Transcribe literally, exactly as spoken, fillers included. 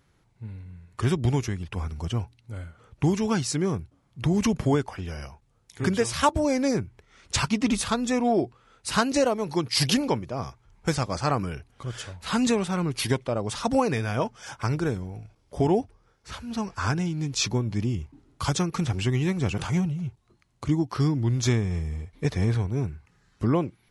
음. 그래서 무노조 얘기를 또 하는 거죠. 네. 노조가 있으면 노조보에 걸려요. 그렇죠. 근데 사보에는 자기들이 산재로 산재라면 그건 죽인 겁니다. 회사가 사람을. 그렇죠. 산재로 사람을 죽였다라고 사보에 내나요? 안 그래요. 고로 삼성 안에 있는 직원들이 가장 큰 잠재적인 희생자죠. 당연히. 그리고 그 문제에 대해서는 물론